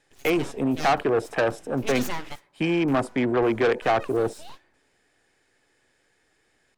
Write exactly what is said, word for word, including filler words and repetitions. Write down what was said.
ace any calculus test and think he must be really good at calculus.